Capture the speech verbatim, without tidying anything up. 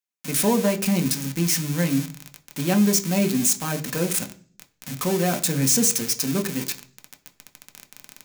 Before they came to the beaten ring, the youngest maiden spied the gopher, and called out to her sisters to look at it.